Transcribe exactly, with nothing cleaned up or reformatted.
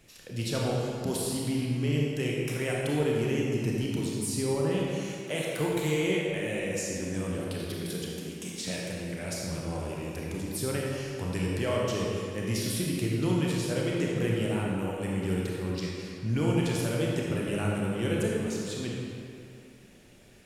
diciamo possibilmente creatore di rendite di posizione, ecco che eh, si illuminano gli occhi a tutti questi soggetti che cercano di crearsi una nuova rendita di posizione con delle piogge eh, di sussidi che non necessariamente premieranno le migliori tecnologie, non necessariamente premieranno le migliori aziende, ma semplicemente